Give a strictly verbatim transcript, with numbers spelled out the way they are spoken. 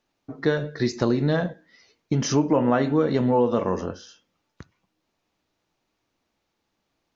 Blanca, cristal·lina, insoluble en l'aigua i amb olor de roses.